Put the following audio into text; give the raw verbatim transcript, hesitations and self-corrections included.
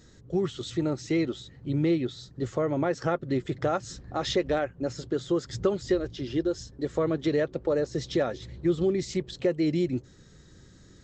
recursos financeiros e meios de forma mais rápida e eficaz a chegar nessas pessoas que estão sendo atingidas de forma direta por essa estiagem. E os municípios que aderirem